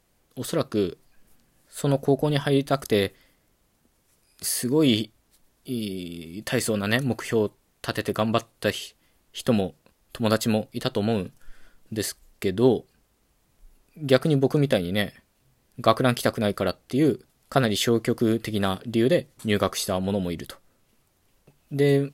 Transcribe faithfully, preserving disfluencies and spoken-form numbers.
おそらくその高校に入りたくてすごい大層なね目標を立てて頑張った人も友達もいたと思うんですけど、逆に僕みたいにね学ラン着たくないからっていうかなり消極的な理由で入学した者もいると。で